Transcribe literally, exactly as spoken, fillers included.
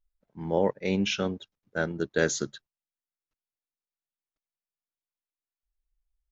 More ancient than the desert.